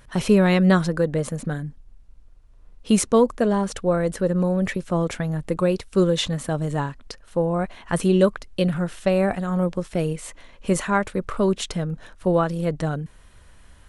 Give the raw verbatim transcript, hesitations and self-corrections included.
I fear I am not a good businessman." He spoke the last words with a momentary faltering at the great foolishness of his act, for, as he looked in her fair and honourable face, his heart reproached him for what he had done.